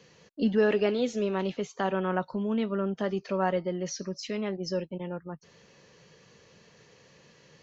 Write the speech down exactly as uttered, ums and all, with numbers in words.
I due organismi manifestarono la comune volontà di trovare delle soluzioni al disordine normativo.